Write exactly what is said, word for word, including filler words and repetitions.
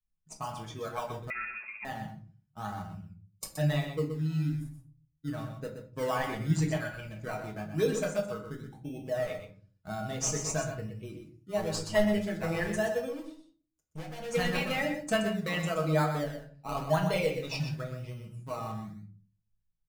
sponsors who are helping and um, and then it leaves, you know, the, the variety of music entertainment throughout the event. It really sets up for a pretty cool day. Uh, May sixth, seventh, and eighth. Yeah, there's ten different bands, I believe. Ten different, there? ten different bands that'll be out there. Uh, one day admissions ranging from